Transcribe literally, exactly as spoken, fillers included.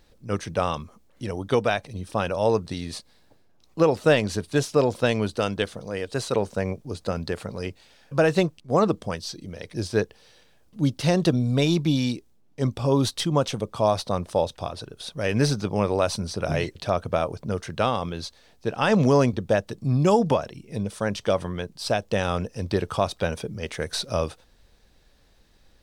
Notre Dame. You know, we go back and you find all of these little things. If this little thing was done differently, if this little thing was done differently. But I think one of the points that you make is that we tend to maybe impose too much of a cost on false positives, right? And this is the, one of the lessons that I talk about with Notre Dame is that I'm willing to bet that nobody in the French government sat down and did a cost-benefit matrix of